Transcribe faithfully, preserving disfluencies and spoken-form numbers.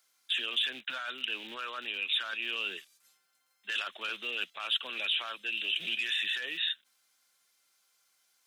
central de un nuevo aniversario de, del acuerdo de paz con las FARC del dos mil dieciséis.